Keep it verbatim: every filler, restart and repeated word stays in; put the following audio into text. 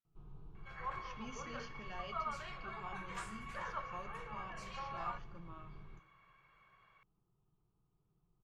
Schließlich geleitet die Harmonie das Brautpaar ins Schlafgemach.